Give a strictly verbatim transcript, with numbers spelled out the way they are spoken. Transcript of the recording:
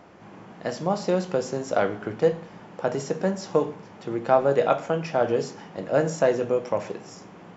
as more salespersons are recruited participants hope to recover their upfront charges and earn sizeable profits